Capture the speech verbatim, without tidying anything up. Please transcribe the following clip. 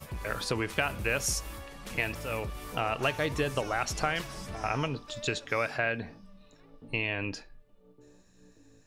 there. So we've got this, and so uh, like I did the last time, uh, I'm going to just go ahead and